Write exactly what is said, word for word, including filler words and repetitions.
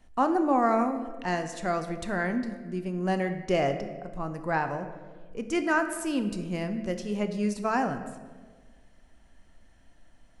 On the morrow, as Charles returned, leaving Leonard dead upon the gravel, it did not seem to him that he had used violence.